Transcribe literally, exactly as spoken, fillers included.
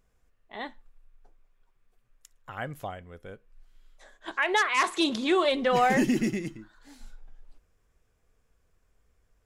Eh. I'm fine with it. I'm not asking you, Indor.